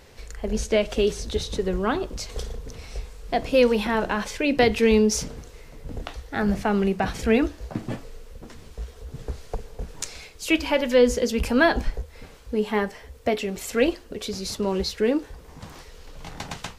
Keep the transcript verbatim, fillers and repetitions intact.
Heavy staircase just to the right. Up here we have our three bedrooms and the family bathroom. Straight ahead of us as we come up, we have bedroom three, which is your smallest room.